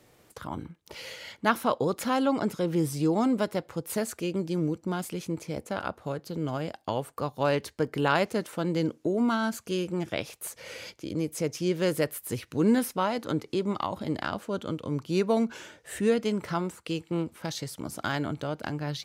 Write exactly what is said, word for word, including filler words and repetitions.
trauen. Nach Verurteilung und Revision wird der Prozess gegen die mutmaßlichen Täter ab heute neu aufgerollt, begleitet von den Omas gegen Rechts. Die Initiative setzt sich bundesweit und eben auch in Erfurt und Umgebung für den Kampf gegen Faschismus ein und dort engagiert